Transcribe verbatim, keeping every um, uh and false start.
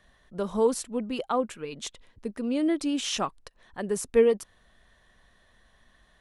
The host would be outraged, the community shocked, and the spirits